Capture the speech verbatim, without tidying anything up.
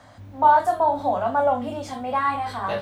บอสจะโมโหแล้วมาลงที่ดิฉันไม่ได้นะคะ